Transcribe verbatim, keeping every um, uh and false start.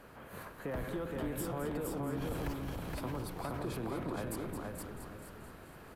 Reagiert geht es heute um, sagen wir, das praktische Leben als